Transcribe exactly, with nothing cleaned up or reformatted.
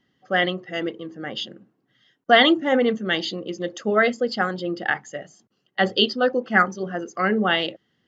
Planning permit information. Planning permit information is notoriously challenging to access, as each local council has its own way